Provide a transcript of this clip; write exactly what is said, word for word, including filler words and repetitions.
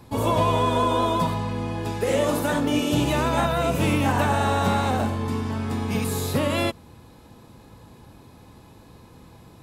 Oh, Deus da minha vida.